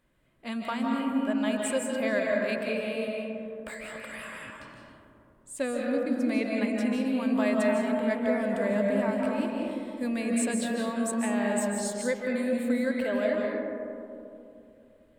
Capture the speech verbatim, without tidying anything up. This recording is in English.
And finally, the Knights of Terror, aka Burial Ground. So the movie was made in nineteen eighty-one by Italian director Andrea Bianchi, who made such films as Strip Nude for Your Killer,